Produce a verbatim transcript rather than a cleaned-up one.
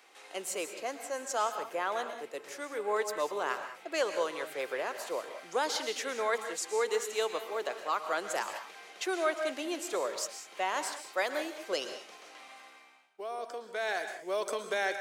And save ten cents off a gallon with the True Rewards mobile app. Available in your favorite app store. Rush into True North to score this deal before the clock runs out. True North Convenience Stores. Fast, friendly, clean. Welcome back. Welcome back.